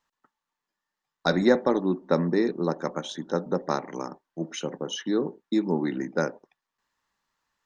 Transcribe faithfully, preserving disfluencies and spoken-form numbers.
Havia perdut també la capacitat de parla, observació i mobilitat.